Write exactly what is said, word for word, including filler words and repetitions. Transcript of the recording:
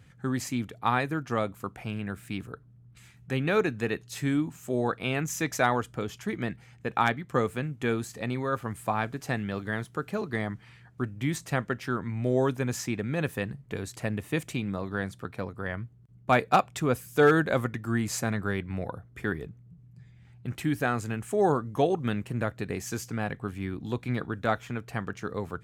who received either drug for pain or fever. They noted that at two, four, and six hours post-treatment, that ibuprofen, dosed anywhere from five to ten milligrams per kilogram, reduced temperature more than acetaminophen, dosed ten to fifteen milligrams per kilogram, by up to a third of a degree centigrade more, period. In two thousand four, Goldman conducted a systematic review looking at reduction of temperature over